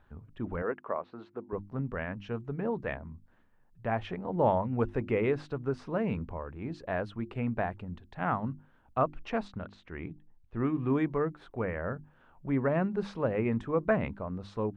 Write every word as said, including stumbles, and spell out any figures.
to where it crosses the Brooklyn branch of the Mill Dam, dashing along with the gayest of the sleighing parties as we came back into town, up Chestnut Street, through Louisburg Square. We ran the sleigh into a bank on the slope